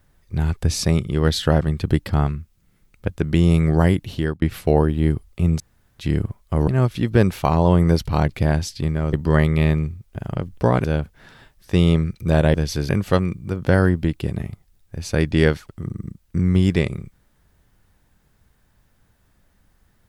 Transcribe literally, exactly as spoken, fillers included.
not the saint you are striving to become, but the being right here before you, in you. You know, if you've been following this podcast, you know, they bring in, uh, I've brought a theme that I, this is in from the very beginning, this idea of meeting